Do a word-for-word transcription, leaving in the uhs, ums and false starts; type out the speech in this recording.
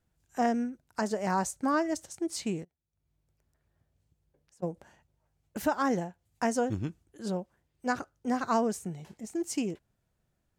Ähm, also erstmal ist das ein Ziel. So, für alle. Also mhm. so, nach, nach außen hin ist ein Ziel.